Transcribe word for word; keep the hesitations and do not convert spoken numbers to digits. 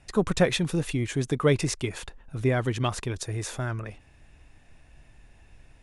Physical protection for the future is the greatest gift of the average muscular to his family.